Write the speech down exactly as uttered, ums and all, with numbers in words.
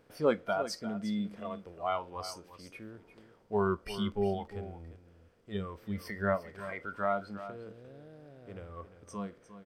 I feel like that's going to be kind of like the Wild West of the future, where people can, you know, if we figure out like hyperdrives and shit, you know, it's like